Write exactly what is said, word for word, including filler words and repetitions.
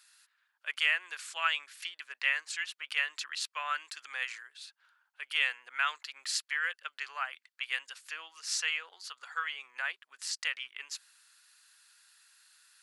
Again, the flying feet of the dancers began to respond to the measures. Again, the mounting spirit of delight began to fill the sails of the hurrying night with steady inspiration.